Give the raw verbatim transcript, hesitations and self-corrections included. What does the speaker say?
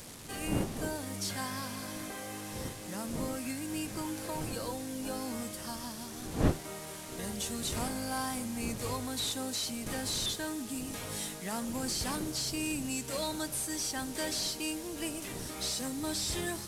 传来你多么熟悉的声音，让我想起你多么慈祥的心灵。什么时候